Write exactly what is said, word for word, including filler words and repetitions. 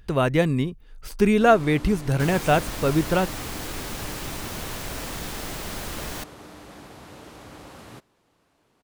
वाद्यांनी स्त्रीला वेठीस धरण्याचाच पवित्रा